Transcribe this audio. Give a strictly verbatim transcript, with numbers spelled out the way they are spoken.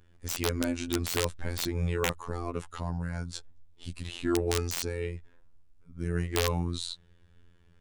As he imagined himself passing near a crowd of comrades, he could hear one say, "There he goes."